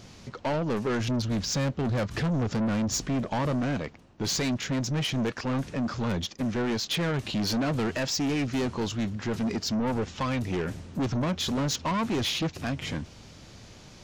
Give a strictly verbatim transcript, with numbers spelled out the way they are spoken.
All the versions we've sampled have come with a nine-speed automatic, the same transmission that clunked and kludged in various Cherokees and other F C A vehicles we've driven. It's more refined here, with much less obvious shift action.